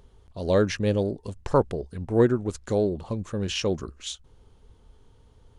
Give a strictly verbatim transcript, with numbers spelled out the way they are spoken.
A large mantle of purple embroidered with gold hung from his shoulders.